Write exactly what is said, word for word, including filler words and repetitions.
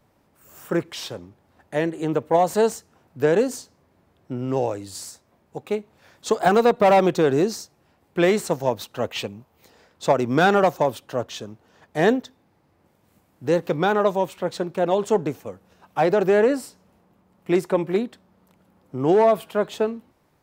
friction, and in the process there is noise. Okay. So, another parameter is place of obstruction, sorry manner of obstruction, and their manner of obstruction can also differ. Either there is, please complete, no obstruction,